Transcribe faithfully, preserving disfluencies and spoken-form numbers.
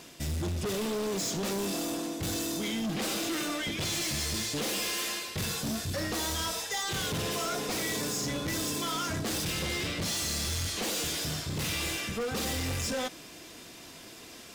But this way we have to reach. A lot of time working to be smart, but it's a